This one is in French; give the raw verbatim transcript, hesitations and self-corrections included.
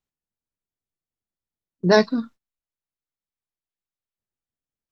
D'accord.